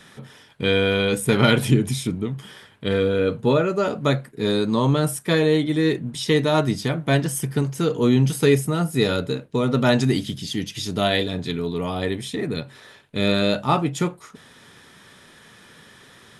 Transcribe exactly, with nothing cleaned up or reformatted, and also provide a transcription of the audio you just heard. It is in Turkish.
Ee, sever diye düşündüm. Ee, bu arada bak, e, No Man's Sky ile ilgili bir şey daha diyeceğim. Bence sıkıntı oyuncu sayısından ziyade. Bu arada bence de iki kişi, üç kişi daha eğlenceli olur. O ayrı bir şey de. Ee, abi çok